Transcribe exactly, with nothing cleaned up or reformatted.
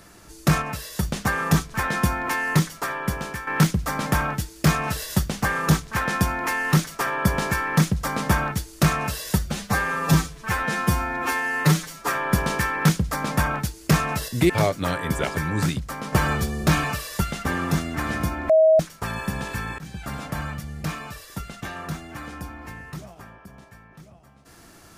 Partner in Sachen Musik.